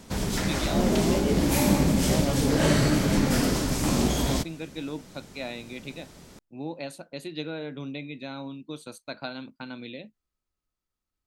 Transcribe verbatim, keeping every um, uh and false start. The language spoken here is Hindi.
शॉपिंग करके लोग थक के आएंगे, ठीक है। वो ऐसा ऐसी जगह ढूंढेंगे जहाँ उनको सस्ता खाना खाना मिले,